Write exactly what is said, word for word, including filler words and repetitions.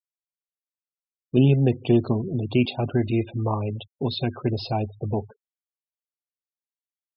William McDougall, in a detailed review for Mind, also criticized the book.